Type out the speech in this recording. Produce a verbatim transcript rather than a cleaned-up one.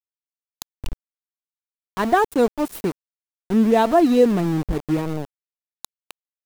Adansifo se nduaba ye ma nipadua no.